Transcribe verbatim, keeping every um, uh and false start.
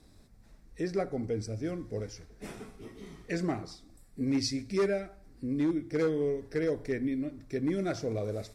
Es la compensación por eso. Es más, ni siquiera, ni, creo, creo que, ni, que ni una sola de las